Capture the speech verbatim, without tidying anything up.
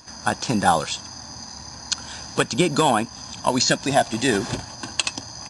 uh, ten dollars. But to get going, all we simply have to do